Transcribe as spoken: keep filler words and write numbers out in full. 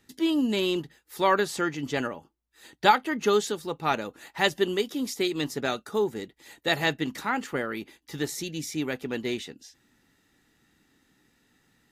being named Florida Surgeon General. Doctor Joseph Ladapo has been making statements about COVID that have been contrary to the C D C recommendations.